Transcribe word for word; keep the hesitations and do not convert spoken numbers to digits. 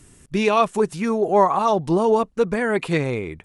Be off with you or I'll blow up the barricade.